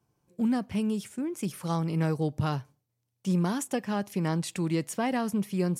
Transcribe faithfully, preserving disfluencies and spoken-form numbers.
Unabhängig fühlen sich Frauen in Europa. Die Mastercard-Finanzstudie zweitausendvierundzwanzig